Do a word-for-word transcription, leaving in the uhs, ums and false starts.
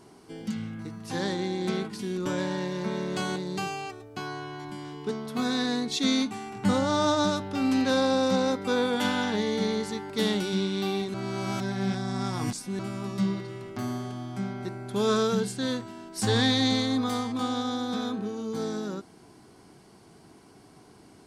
it takes away. But when she opened up her eyes again, my arms knelt. It was the same old mom who